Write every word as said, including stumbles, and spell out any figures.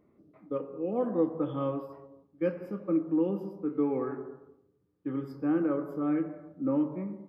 the owner of the house gets up and closes the door, he will stand outside knocking